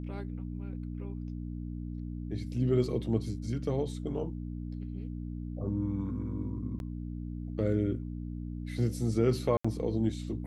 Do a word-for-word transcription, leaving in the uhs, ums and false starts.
Frage nochmal gebraucht. Ich hätte lieber das automatisierte Haus genommen. Mhm. Ähm, weil ich finde jetzt ein selbstfahrendes Auto nicht so